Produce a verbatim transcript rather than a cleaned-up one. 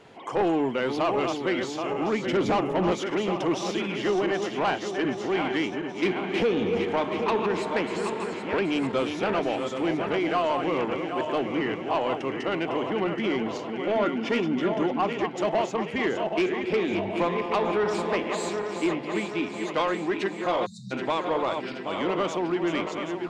Cold as outer space reaches out from the screen to seize you in its grasp in three D. It came from outer space, bringing the Xenomorphs to invade our world with the weird power to turn into human beings or change into objects of awesome fear. It came from outer space in three D, starring Richard Cowan and Barbara Rush, a Universal re-release.